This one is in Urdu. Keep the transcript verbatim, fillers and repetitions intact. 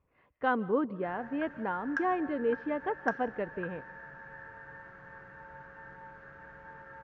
کمبوڈیا، ویتنام یا انڈونیشیا کا سفر کرتے ہیں۔